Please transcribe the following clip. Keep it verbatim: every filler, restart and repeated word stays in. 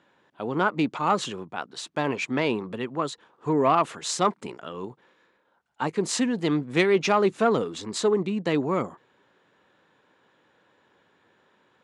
I will not be positive about the Spanish Main, but it was hurrah for something, oh. I considered them very jolly fellows, and so indeed they were.